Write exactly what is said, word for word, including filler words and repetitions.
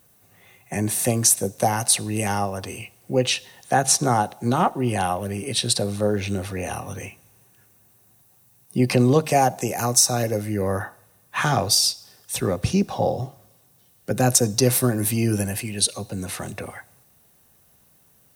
and thinks that that's reality, which that's not not reality, it's just a version of reality. You can look at the outside of your house through a peephole, but that's a different view than if you just open the front door.